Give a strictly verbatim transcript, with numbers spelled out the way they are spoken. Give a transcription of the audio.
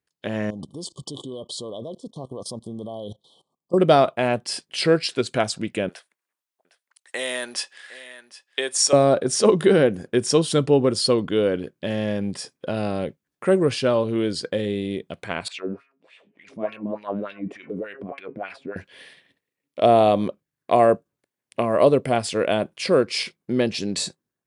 And this particular episode, I'd like to talk about something that I heard about at church this past weekend. And and it's uh it's so good. It's so simple, but it's so good. And uh Craig Rochelle, who is a, a pastor, you can find him online on YouTube, a very popular pastor. Um our our other pastor at church mentioned